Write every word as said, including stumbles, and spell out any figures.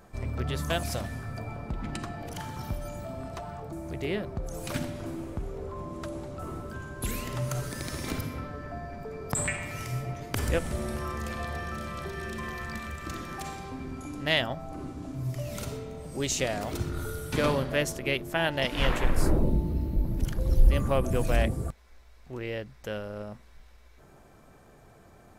I think we just found some. We did. Yep. Now, we shall go investigate, find that entrance, then probably go back with the